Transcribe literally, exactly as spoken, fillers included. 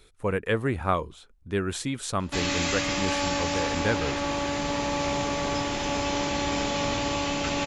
for at every house they receive something in recognition of their endeavors.